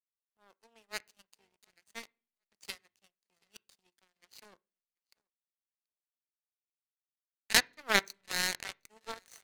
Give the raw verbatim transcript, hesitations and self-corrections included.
もう海は研究できません。宇宙の研究に切り替えましょう。Afterwards, uh, I Googled